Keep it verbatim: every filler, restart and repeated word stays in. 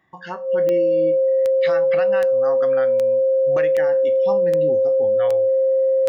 ครับพอดีทางพนักงานของเรากำลังบริการอีกห้องหนึ่งอยู่ครับผมเรา